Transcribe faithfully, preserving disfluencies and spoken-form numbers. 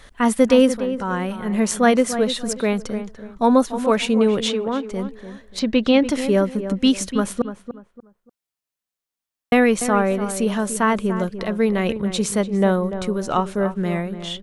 As the days went by, and her slightest wish was granted, almost before she knew what she wanted, she began to feel that the beast must look very sorry to see how sad he looked every night when she said no to his offer of marriage.